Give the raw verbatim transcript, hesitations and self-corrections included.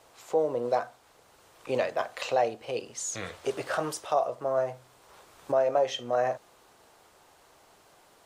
forming that, you know, that clay piece, mm. it becomes part of my my emotion, my